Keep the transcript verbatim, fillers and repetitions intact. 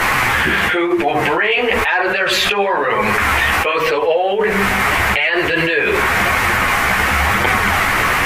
who will bring out of their storeroom both the old and the new.